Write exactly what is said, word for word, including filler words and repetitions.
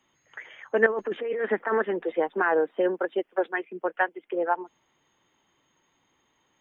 O novo Puxeiros estamos entusiasmados, é un proxecto dos máis importantes que levamos